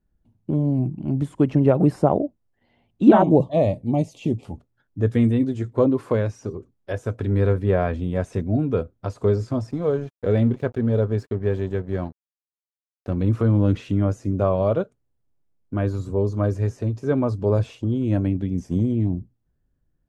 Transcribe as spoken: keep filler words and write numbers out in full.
um, um biscoitinho de água e sal e Não, água. é, mas tipo, dependendo de quando foi essa, essa primeira viagem e a segunda, as coisas são assim hoje. Eu lembro que a primeira vez que eu viajei de avião também foi um lanchinho assim da hora, mas os voos mais recentes é umas bolachinhas, amendoinzinho.